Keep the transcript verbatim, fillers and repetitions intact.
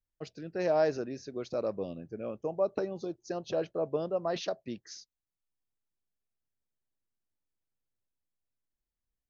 uns trinta reais ali, se gostar da banda, entendeu? Então bota aí uns oitocentos reais pra banda, mais Chapix.